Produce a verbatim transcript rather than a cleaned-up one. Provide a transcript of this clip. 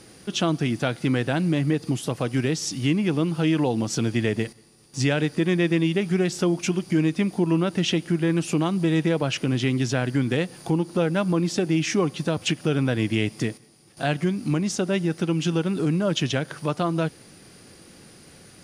Çantayı takdim eden Mehmet Mustafa Güres, yeni yılın hayırlı olmasını diledi. Ziyaretleri nedeniyle Güres Tavukçuluk Yönetim Kurulu'na teşekkürlerini sunan Belediye Başkanı Cengiz Ergün de konuklarına Manisa Değişiyor kitapçıklarından hediye etti. Ergün, Manisa'da yatırımcıların önünü açacak vatandaş